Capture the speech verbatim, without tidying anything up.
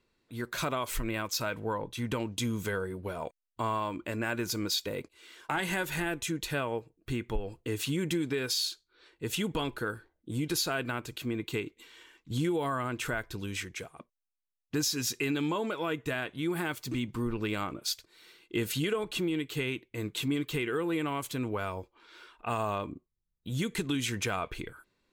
you're cut off from the outside world. You don't do very well. Um, and that is a mistake. I have had to tell people, if you do this, if you bunker, you decide not to communicate, you are on track to lose your job. This is, in a moment like that, you have to be brutally honest. If you don't communicate and communicate early and often well, um, you could lose your job here.